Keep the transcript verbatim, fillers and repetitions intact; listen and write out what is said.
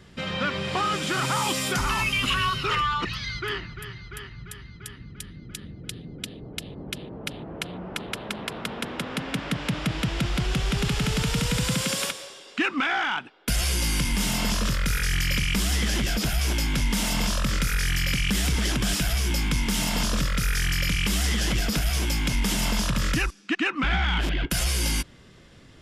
Then burns your house down! Burn your house down! Get mad! Get, get, get mad!